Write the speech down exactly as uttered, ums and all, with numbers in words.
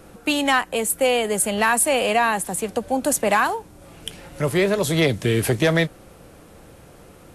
Pina, ¿este desenlace era hasta cierto punto esperado? Bueno, fíjense lo siguiente, efectivamente.